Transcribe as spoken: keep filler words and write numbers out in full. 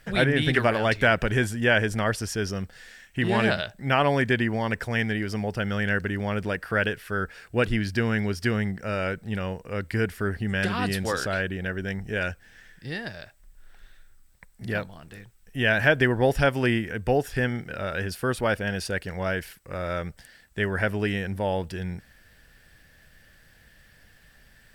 We I didn't think about it like here. that, but his yeah, his narcissism. He yeah. wanted, not only did he want to claim that he was a multimillionaire, but he wanted like credit for what he was doing was doing, uh, you know, uh, good for humanity God's and work. society and everything. Yeah. Yeah. Yeah. Come on, dude. Yeah. Had, they were both heavily, both him, uh, his first wife and his second wife, um, they were heavily involved in